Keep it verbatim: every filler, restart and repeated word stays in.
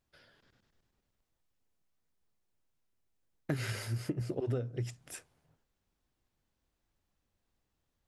O da gitti.